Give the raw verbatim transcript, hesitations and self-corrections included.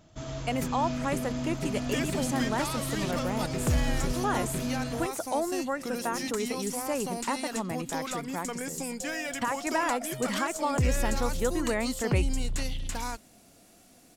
and is all priced at fifty to eighty percent less than similar brands. Plus, Quince only works with factories that use safe and ethical manufacturing practices. Pack your bags with high-quality essentials you'll be wearing for vacation.